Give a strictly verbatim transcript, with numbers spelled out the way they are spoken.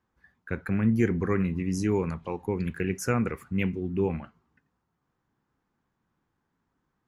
как командир бронедивизиона полковник Александров не был дома.